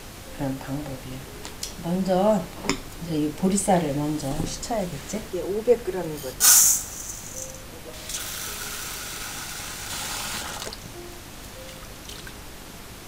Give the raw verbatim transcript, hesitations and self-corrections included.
그런 방법이에요. 먼저 이제 이 보리쌀을 먼저 씻어야겠지? 이게 오백 그램이거든.